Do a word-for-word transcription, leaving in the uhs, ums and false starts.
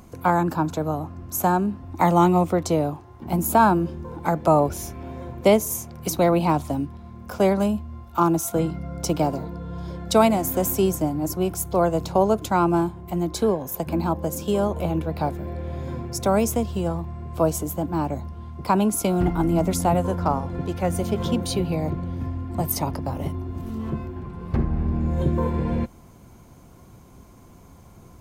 are uncomfortable, some are long overdue, and some are both. This is where we have them, clearly, honestly, together. Join us this season as we explore the toll of trauma and the tools that can help us heal and recover. Stories that heal, voices that matter. Coming soon on the other side of the call, because if it keeps you here, let's talk about it.